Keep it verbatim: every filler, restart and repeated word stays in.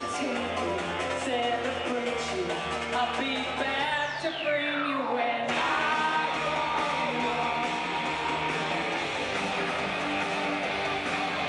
Celebrate you. I'll be back to bring you when I